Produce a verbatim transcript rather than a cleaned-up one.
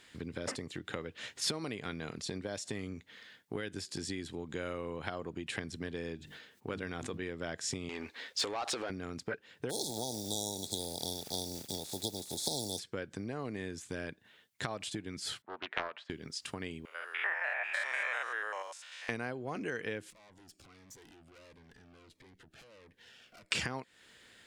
investing through COVID. So many unknowns, investing where this disease will go, how it'll be transmitted, whether or not there'll be a vaccine. So lots of unknowns, but there's one known here, and forgive me for saying this, but the known is that college students will be college students, twenty. And I wonder if all these plans that you've read and, and those being prepared account